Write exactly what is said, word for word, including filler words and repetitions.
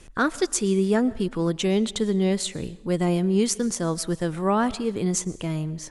After tea, the young people adjourned to the nursery, where they amused themselves with a variety of innocent games.